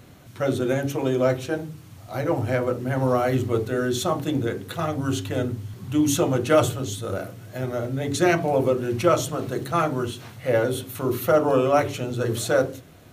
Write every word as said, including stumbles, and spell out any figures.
presidential election. I don't have it memorized, but there is something that Congress can do some adjustments to that. And an example of an adjustment that Congress has for federal elections, they've set